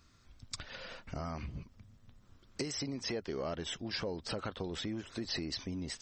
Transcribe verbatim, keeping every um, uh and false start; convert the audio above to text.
ეს ინიციატივა არის უშუალოდ საქართველოს იუსტიციის მინისტრ